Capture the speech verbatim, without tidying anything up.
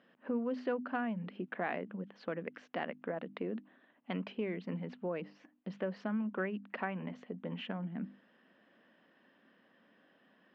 "Who was so kind?" he cried, with a sort of ecstatic gratitude, and tears in his voice, as though some great kindness had been shown him.